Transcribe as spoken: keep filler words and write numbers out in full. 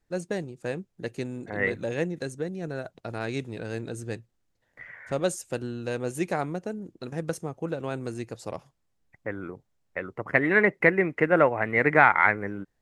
الاسباني فاهم، لكن ال- ايوه. الاغاني الاسباني انا لا، انا عاجبني الاغاني الاسباني. فبس فالمزيكا عامه انا بحب اسمع كل انواع المزيكا بصراحه. حلو. حلو، طب خلينا نتكلم كده، لو هنرجع عن